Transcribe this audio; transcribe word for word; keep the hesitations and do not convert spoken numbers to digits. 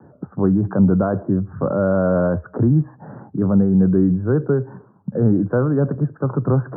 своїх кандидатів е, скрізь, і вони їй не дають жити. І це я такий спочатку трошки